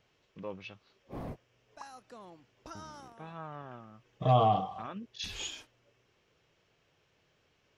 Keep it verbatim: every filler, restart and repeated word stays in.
Dobrze. Pa. Punch.